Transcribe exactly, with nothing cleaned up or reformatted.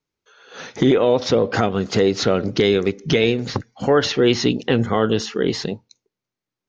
He also commentates on Gaelic games, horse racing and harness racing.